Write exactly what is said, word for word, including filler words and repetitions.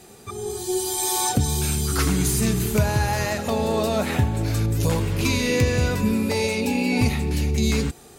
Crucify or forgive me. You